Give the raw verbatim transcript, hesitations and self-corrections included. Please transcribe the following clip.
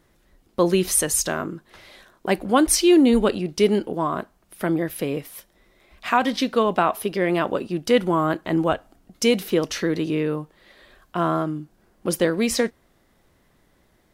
belief system. Like, once you knew what you didn't want from your faith, how did you go about figuring out what you did want and what did feel true to you? Um, was there research?